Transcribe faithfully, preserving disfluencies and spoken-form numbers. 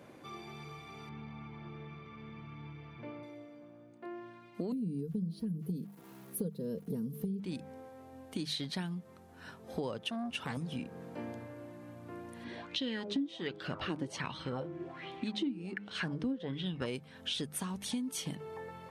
无语问上帝，作者杨飞利。第十章，火中传语。这真是可怕的巧合，以至于很多人认为是遭天谴。